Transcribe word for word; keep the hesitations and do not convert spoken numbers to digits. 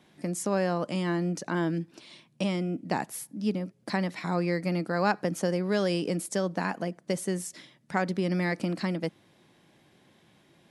and soil, and um, and that's, you know, kind of how you're going to grow up. And so they really instilled that, like, this is proud to be an American kind of a